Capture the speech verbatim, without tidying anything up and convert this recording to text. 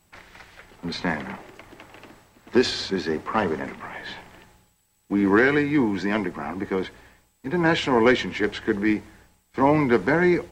Understand now. This is a private enterprise. We rarely use the underground because international relationships could be thrown to very